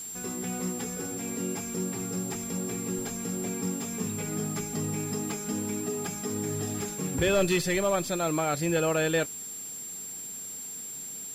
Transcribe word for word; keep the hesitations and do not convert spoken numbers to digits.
Bé, doncs i seguim avançant al magazín de l'Hora L.